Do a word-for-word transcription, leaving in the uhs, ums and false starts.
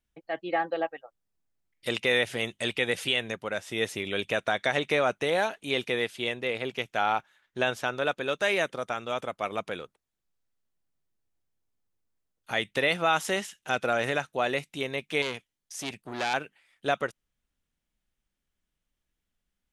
está tirando la pelota. El que defen- el que defiende, por así decirlo. El que ataca es el que batea y el que defiende es el que está lanzando la pelota y a- tratando de atrapar la pelota. Hay tres bases a través de las cuales tiene que circular la persona